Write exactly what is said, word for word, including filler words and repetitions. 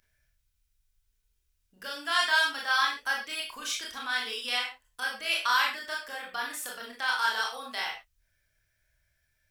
गंगा दा मदान अद्धे खुश्क थमां लेइयै अद्धे आर्द तक्कर बन्न सबन्नता आह्‌ला होंदा ऐ।